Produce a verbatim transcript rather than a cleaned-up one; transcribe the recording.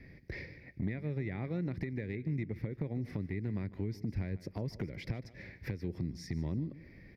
Mehrere Jahre nachdem der Regen die Bevölkerung von Dänemark größtenteils ausgelöscht hat, versuchen Simon